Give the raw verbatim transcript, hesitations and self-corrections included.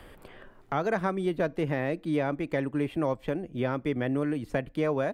अगर हम ये चाहते हैं कि यहाँ पे कैलकुलेशन ऑप्शन यहाँ पे मैनुअल सेट किया हुआ है,